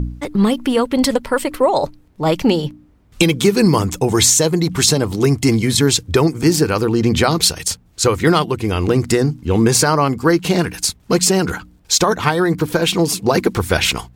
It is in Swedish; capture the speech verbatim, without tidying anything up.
that might be open to the perfect role, like me. In a given month, over seventy percent of LinkedIn users don't visit other leading job sites. So if you're not looking on LinkedIn, you'll miss out on great candidates like Sandra. Start hiring professionals like a professional.